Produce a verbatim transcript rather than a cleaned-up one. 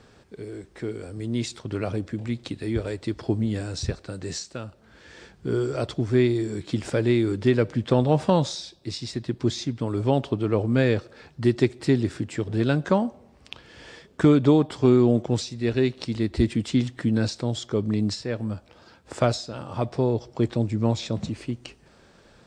euh, qu'un ministre de la République, qui d'ailleurs a été promis à un certain destin, euh, a trouvé euh, qu'il fallait, euh, dès la plus tendre enfance, et si c'était possible dans le ventre de leur mère, détecter les futurs délinquants, que d'autres ont considéré qu'il était utile qu'une instance comme l'INSERM fasse un rapport prétendument scientifique